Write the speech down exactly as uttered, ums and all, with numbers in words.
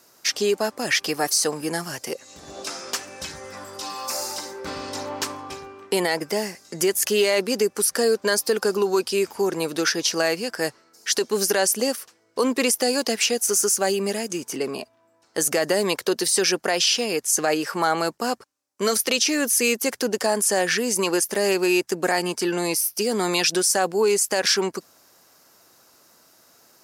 И папашки во всем виноваты. Иногда детские обиды пускают настолько глубокие корни в душе человека, что, повзрослев, он перестает общаться со своими родителями. С годами кто-то все же прощает своих мам и пап, но встречаются и те, кто до конца жизни выстраивает оборонительную стену между собой и старшим поколением.